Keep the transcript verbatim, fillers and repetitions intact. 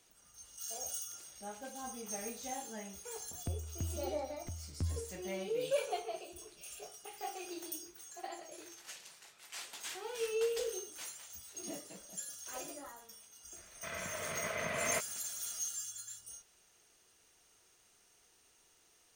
Love the puppy very gently. She's just a baby.